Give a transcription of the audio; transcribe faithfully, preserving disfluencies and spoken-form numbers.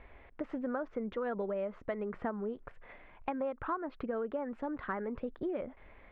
This is the most enjoyable way of spending some weeks, and they had promised to go again sometime and take Edith.